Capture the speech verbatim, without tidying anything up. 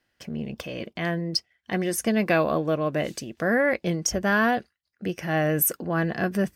communicate. And I'm just going to go a little bit deeper into that because one of the